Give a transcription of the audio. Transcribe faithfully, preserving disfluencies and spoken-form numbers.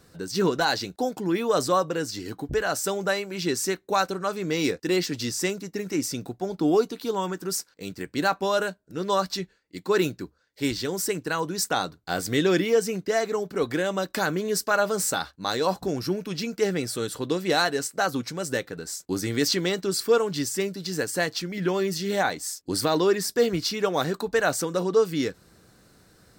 de rodagem, concluiu as obras de recuperação da M G C quatrocentos e noventa e seis, trecho de cento e trinta e cinco vírgula oito quilômetros entre Pirapora, no norte, e Corinto, região central do estado. As melhorias integram o programa Caminhos para Avançar, maior conjunto de intervenções rodoviárias das últimas décadas. Os investimentos foram de cento e dezessete milhões de reais. Os valores permitiram a recuperação da rodovia,